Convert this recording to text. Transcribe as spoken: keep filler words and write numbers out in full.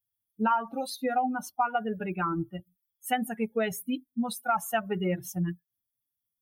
L'altro sfiorò una spalla del brigante, senza che questi mostrasse a vedersene.